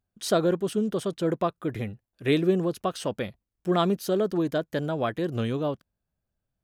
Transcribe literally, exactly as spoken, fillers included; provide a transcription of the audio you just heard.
दूदसागरपसून तसो चडपाक कठीण, रेल्वेन वचपाक सोंपें, पूण आमी चलत वयतात तेन्ना वाटेर न्हंयो गावतात.